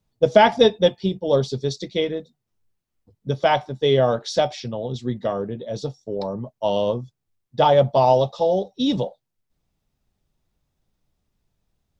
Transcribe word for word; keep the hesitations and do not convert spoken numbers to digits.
The fact that, that people are sophisticated, the fact that they are exceptional is regarded as a form of diabolical evil.